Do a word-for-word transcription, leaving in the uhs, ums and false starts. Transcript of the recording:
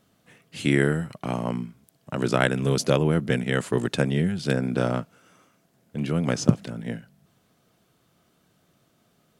here. Um, I reside in Lewis, Delaware. Been here for over ten years and uh, enjoying myself down here.